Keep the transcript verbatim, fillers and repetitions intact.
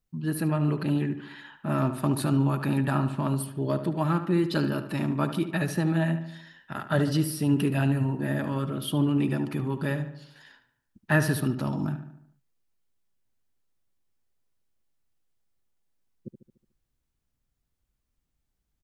जैसे मान लो कहीं फंक्शन हुआ, कहीं डांस वांस हुआ तो वहाँ पे चल जाते हैं। बाकी ऐसे में अ, अरिजीत सिंह के गाने हो गए और सोनू निगम के हो गए, ऐसे सुनता हूँ मैं।